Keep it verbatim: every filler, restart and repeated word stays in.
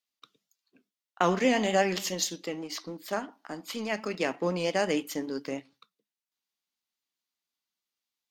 Aurrean erabiltzen zuten hizkuntza antzinako japoniera deitzen dute.